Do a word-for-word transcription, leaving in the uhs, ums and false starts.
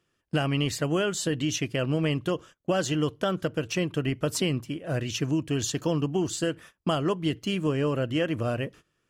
La ministra Wells dice che al momento quasi l'ottanta per cento dei pazienti ha ricevuto il secondo booster, ma l'obiettivo è ora di arrivare